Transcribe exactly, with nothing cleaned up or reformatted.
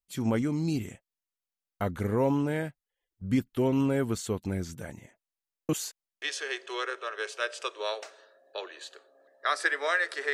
в моем мире. Огромное бетонное высотное здание. Vice-reitora da Universidade Estadual Paulista. É uma cerimônia que